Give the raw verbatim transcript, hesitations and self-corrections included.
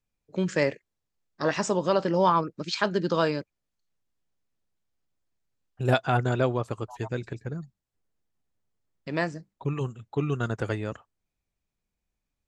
يكون فارق على حسب الغلط اللي هو عمله. مفيش حد بيتغير. لا، أنا لا أوافقك في ذلك الكلام. لماذا؟ كل كلنا نتغير.